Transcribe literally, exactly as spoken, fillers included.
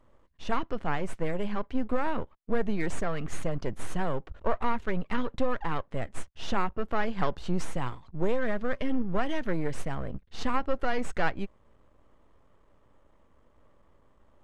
Shopify is there to help you grow. Whether you're selling scented soap or offering outdoor outfits, Shopify helps you sell. Wherever and whatever you're selling, Shopify's got you